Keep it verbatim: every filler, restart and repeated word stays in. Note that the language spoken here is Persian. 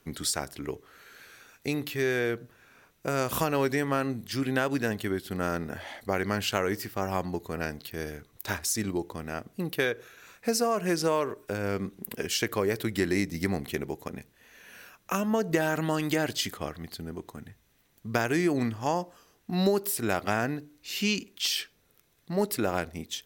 تو سطح لو. این که خانواده من جوری نبودن که بتونن برای من شرایطی فراهم بکنن که تحصیل بکنم. این که هزار هزار شکایت و گله دیگه ممکنه بکنه، اما درمانگر چی کار میتونه بکنه؟ برای اونها مطلقاً هیچ، مطلقاً هیچ.